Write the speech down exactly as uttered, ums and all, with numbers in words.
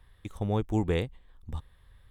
সময় পূৰ্বে